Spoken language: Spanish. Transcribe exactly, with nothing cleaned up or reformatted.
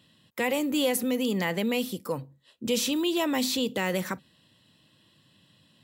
Karen Díaz Medina, de México. Yoshimi Yamashita, de Japón.